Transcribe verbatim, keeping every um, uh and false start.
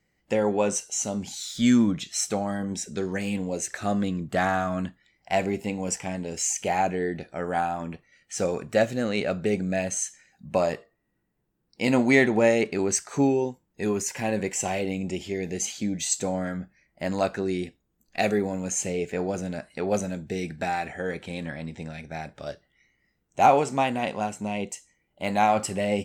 There was some huge storms. The rain was coming down. Everything was kind of scattered around. So definitely a big mess, but in a weird way, it was cool. It was kind of exciting to hear this huge storm, and luckily everyone was safe. It wasn't a it wasn't a big bad hurricane or anything like that, but that was my night last night. And now today,